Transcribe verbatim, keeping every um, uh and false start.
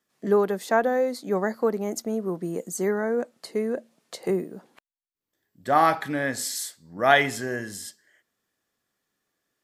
Lord of Shadows, your record against me will be zero to two. Darkness rises.